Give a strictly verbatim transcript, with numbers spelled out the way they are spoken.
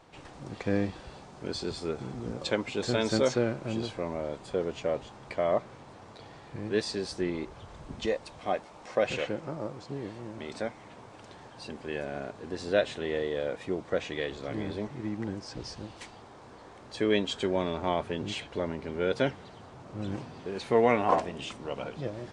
Okay. This is the temperature sensor, sensor which is from a turbocharged car. Okay. This is the jet pipe pressure, pressure. Oh, that was new, yeah. meter. Simply, uh, this is actually a uh, fuel pressure gauge that I'm yeah, using. It even is, so. Two inch to one and a half inch plumbing converter. Right. It's for a one and a half inch rubber hose. Yeah.